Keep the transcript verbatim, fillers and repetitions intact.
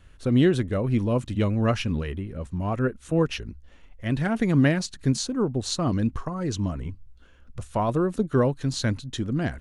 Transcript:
Some years ago, he loved a young Russian lady of moderate fortune, and having amassed a considerable sum in prize money, the father of the girl consented to the match.